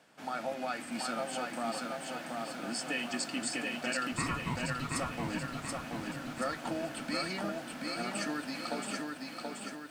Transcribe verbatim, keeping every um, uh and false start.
My whole life, he said, I'm so proud of it. I'm so proud of it. This day just keeps getting better, keeps getting better. It's unbelievable. It's unbelievable. Very cool to be here, and I'm sure the closer, the closer.